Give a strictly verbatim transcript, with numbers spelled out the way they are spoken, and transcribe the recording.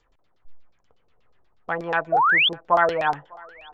понятно ты тупая